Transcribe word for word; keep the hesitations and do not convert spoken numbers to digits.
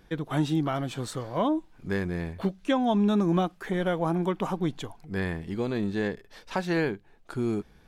에도 관심이 많으셔서 네네. 국경 없는 음악회라고 하는 걸 또 하고 있죠. 네, 이거는 이제 사실 그